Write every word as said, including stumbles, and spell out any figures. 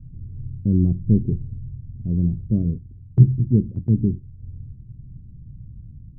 and my focus uh, when I started, which I think is